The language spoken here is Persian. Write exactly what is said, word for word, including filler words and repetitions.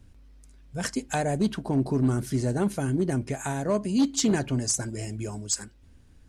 وقتی عربی تو کنکور منفی زدم فهمیدم که اعراب هیچی نتونستن بهم بیاموزن.